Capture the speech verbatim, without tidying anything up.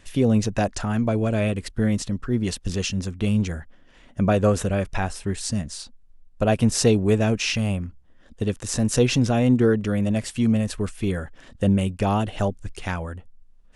feelings at that time by what I had experienced in previous positions of danger, and by those that I have passed through since. But I can say without shame that if the sensations I endured during the next few minutes were fear, then may God help the coward.